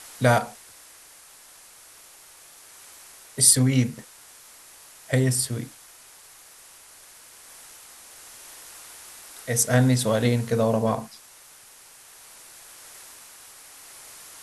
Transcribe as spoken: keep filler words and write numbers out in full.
لا. السويد. هي السويد. اسألني سؤالين كده ورا بعض.